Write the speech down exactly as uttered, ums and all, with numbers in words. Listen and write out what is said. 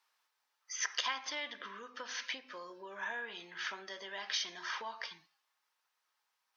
Scattered group of people were hurrying from the direction of walking.